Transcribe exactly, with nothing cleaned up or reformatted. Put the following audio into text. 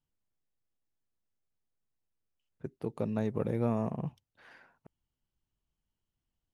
फिर तो करना ही पड़ेगा।